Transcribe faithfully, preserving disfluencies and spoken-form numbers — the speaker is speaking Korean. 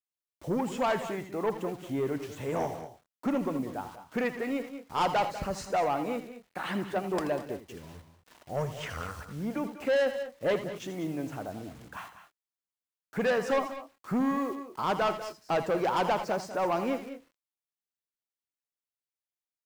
보수할 수 있도록 좀 기회를 주세요. 그런 겁니다. 그랬더니 아닥사스다 왕이 깜짝 놀랐겠죠. 어이야, 이렇게 애국심이 있는 사람이 없는가. 그래서 그 아닥, 아, 저기 아닥사스다 왕이